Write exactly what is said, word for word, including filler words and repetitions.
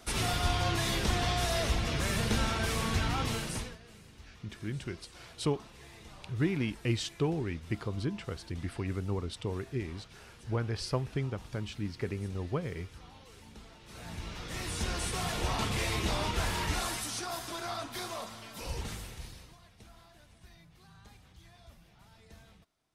Into into it. So really a story becomes interesting before you even know what a story is, when there's something that potentially is getting in the way.